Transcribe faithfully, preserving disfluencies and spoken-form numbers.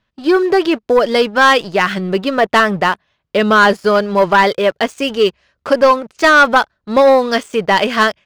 ꯌꯨꯝꯗꯒꯤ ꯄꯣꯠ ꯂꯩꯕ ꯌꯥꯍꯟꯕꯒꯤ ꯃꯇꯥꯡꯗ ꯑꯦꯃꯥꯖꯣꯟ ꯃꯣꯕꯥꯏꯜ ꯑꯦꯞ ꯑꯁꯤꯒꯤ ꯈꯨꯗꯣꯡꯆꯥꯕ ꯃꯑꯣꯡ ꯑꯁꯤꯗ ꯑꯩꯍꯥꯛ